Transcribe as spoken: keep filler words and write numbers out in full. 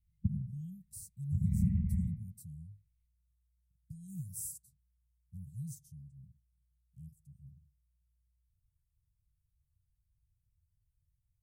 walks in his integrity, blessed are his children after him.